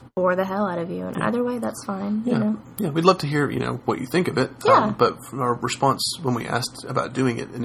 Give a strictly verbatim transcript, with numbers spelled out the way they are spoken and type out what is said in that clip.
bore the hell out of you. And yeah. either way, that's fine. Yeah. You know? Yeah, we'd love to hear, you know, what you think of it. Yeah. Um, but from our response when we asked about doing it